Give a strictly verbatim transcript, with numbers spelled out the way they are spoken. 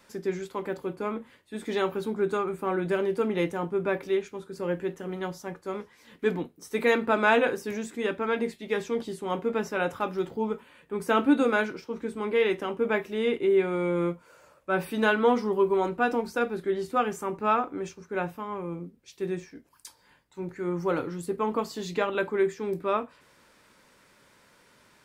C'était juste en quatre tomes. C'est juste que j'ai l'impression que le, tome, enfin, le dernier tome il a été un peu bâclé. Je pense que ça aurait pu être terminé en cinq tomes. Mais bon, c'était quand même pas mal. C'est juste qu'il y a pas mal d'explications qui sont un peu passées à la trappe, je trouve. Donc c'est un peu dommage. Je trouve que ce manga il a été un peu bâclé. Et euh, bah, finalement je vous le recommande pas tant que ça parce que l'histoire est sympa. Mais je trouve que la fin, euh, j'étais déçue. Donc euh, voilà, je sais pas encore si je garde la collection ou pas.